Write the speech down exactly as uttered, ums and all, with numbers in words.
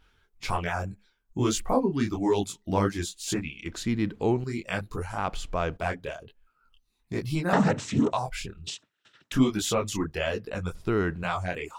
Chang'an was probably the world's largest city, exceeded only and perhaps by Baghdad. Yet he now had few options. Two of his sons were dead, and the third now had a